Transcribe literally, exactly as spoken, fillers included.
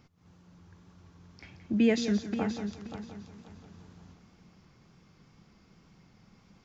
бешенство